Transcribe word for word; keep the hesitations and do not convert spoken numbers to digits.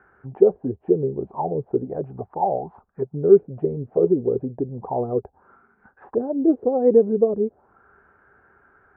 Just as Jimmy was almost to the edge of the falls, if Nurse Jane Fuzzy Wuzzy didn't call out, "Stand aside, everybody!"